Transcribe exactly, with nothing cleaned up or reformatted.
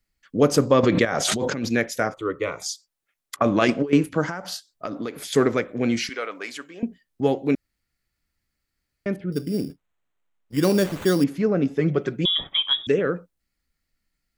What's above a gas? What comes next after a gas? A light wave, perhaps, uh, like sort of like when you shoot out a laser beam. Well, when you through the beam, you don't necessarily feel anything, but the beam is there.